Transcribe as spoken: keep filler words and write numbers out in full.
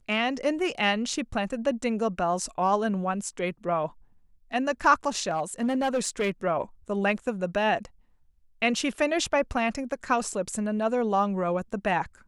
And in the end, she planted the dingle bells all in one straight row, and the cockle shells in another straight row, the length of the bed. And she finished by planting the cowslips in another long row at the back,